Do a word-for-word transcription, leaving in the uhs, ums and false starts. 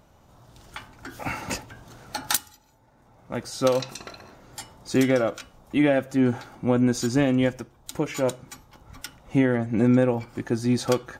like so. So you gotta, you have to, when this is in, you have to push up here in the middle because these hook